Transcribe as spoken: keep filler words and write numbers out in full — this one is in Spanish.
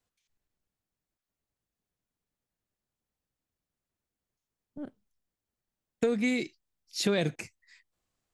Tuki Schwerk.